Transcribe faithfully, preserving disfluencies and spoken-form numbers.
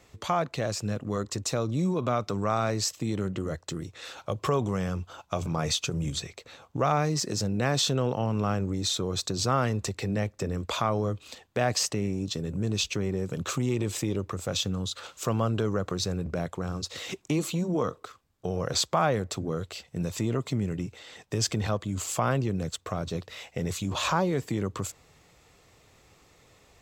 podcast network to tell you about the Rise Theater Directory, a program of Maestra Music. Rise is a national online resource designed to connect and empower backstage and administrative and creative theater professionals from underrepresented backgrounds. If you work or aspire to work in the theater community, this can help you find your next project. And if you hire theater professionals,